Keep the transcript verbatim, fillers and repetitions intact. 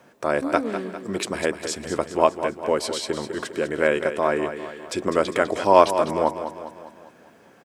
Tai että mm. miksi mä heittäisin hyvät vaatteet pois, jos siinä on yksi pieni reikä. Tai sit mä myös ikään kuin haastan mua